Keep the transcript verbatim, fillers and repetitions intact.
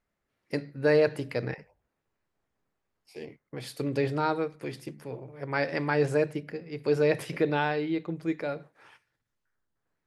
en da ética, né. Sim. Mas se tu não tens nada, depois tipo, é mai é mais ética e depois a ética na A I é complicado.